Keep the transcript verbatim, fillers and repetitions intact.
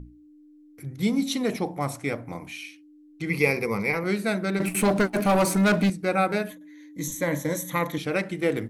din için de çok baskı yapmamış gibi geldi bana. Yani o yüzden böyle bir sohbet havasında biz beraber isterseniz tartışarak gidelim.